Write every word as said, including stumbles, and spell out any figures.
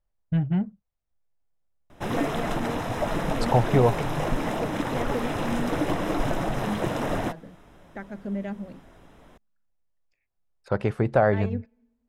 Uhum. E aí a meio que desconfiou Desconfiou. dele. Desconfiou porque aquele filme não tá com a câmera focada. Tá com a câmera ruim. Só que aí foi tarde, Aí né?